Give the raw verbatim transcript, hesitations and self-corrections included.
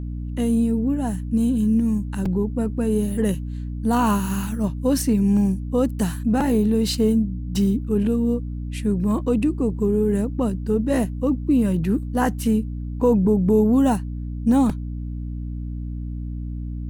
ẹyin wúrà ní inú àgò pẹ́pẹ́yẹ rẹ̀ láàárọ̀, ó sì mú un, ó tà á. Báyìí ló ṣe di olówó, ṣùgbọ́n ojúkòkòrò rẹ̀ pọ̀ tó bẹ́ẹ̀ ó gbìyànjú láti kó gbogbo wúrà náà